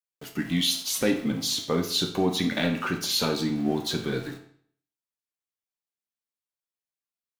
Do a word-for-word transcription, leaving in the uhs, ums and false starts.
have produced statements both supporting and criticizing water birthing.